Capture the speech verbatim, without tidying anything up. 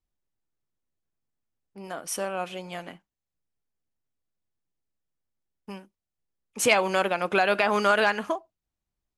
No, solo los riñones. Mm. Sí, es un órgano, claro que es un órgano.